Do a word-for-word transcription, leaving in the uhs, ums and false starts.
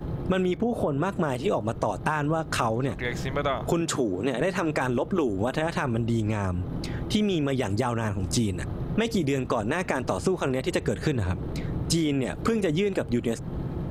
มันมีผู้คนมากมายที่ออกมาต่อต้านว่าเขาเนี่ยคุณฉูเนี่ยได้ทำการลบหลู่วัฒนธรรมมันดีงามที่มีมาอย่างยาวนานของจีนอ่ะไม่กี่เดือนก่อนหน้าการต่อสู้ครั้งนี้ที่จะเกิดขึ้นนะครับจีนเนี่ยเพิ่งจะยื่นกับยูเนส